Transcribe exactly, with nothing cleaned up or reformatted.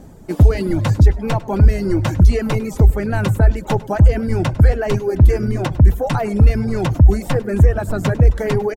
kwenyu check ngapa menu D M Minister of Finance alikopa M U vela iwe game you before I name you kuisebenzela sazaleka iwe